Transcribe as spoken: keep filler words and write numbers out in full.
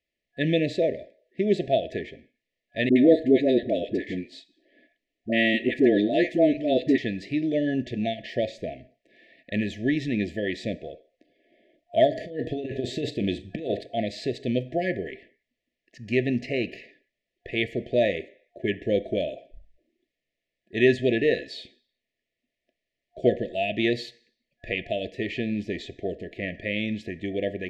in Minnesota. He was a politician, and he worked with other politicians. And if they were lifelong politicians, he learned to not trust them. And his reasoning is very simple. Our current political system is built on a system of bribery. It's give and take, pay for play, quid pro quo. It is what it is. Corporate lobbyists pay politicians, they support their campaigns, they do whatever they